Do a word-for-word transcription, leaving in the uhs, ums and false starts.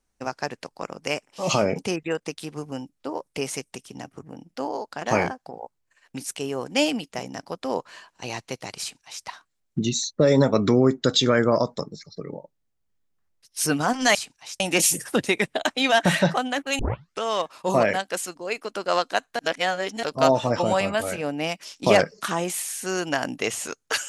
分かるところで、はい。定量的部分と定説的な部分とかはい。ら、こう、見つけようね、みたいなことをあやってたりしました。実際なんかどういった違いがあったんですか、それは。つまんないしましたいんですよ、それが。今、こんな風に言うと、お、はい。なんかすごいことが分かっただけなのになとかああ、はいはい思いますはいはい。よね。いや、はい。回数なんです。